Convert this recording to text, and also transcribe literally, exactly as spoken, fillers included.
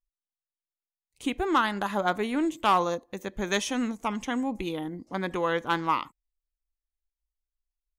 Keep in mind that however you install it is the position the thumb turn will be in when the door is unlocked.